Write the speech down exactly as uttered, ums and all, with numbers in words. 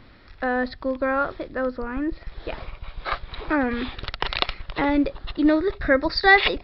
uh, schoolgirl outfit, those lines. Yeah. Um, and you know the purple stuff, it